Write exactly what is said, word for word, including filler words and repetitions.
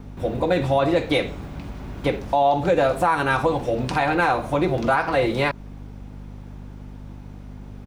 ผมก็ไม่พอที่จะเก็บเก็บออมเพื่อจะสร้างอนาคตของผมภายข้างหน้าคนที่ผมรักอะไรอย่างเงี้ย